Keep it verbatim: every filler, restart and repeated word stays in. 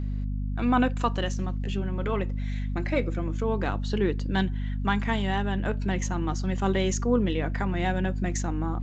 man uppfattar det som att personen mår dåligt. Man kan ju gå fram och fråga, absolut. Men man kan ju även uppmärksamma, som ifall det är i skolmiljö, kan man ju även uppmärksamma